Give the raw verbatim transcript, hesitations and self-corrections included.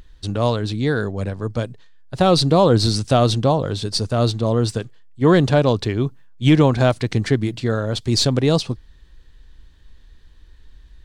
thousand dollars a year or whatever, but a thousand dollars is a thousand dollars. It's a thousand dollars that you're entitled to. You don't have to contribute to your R S P. Somebody else will.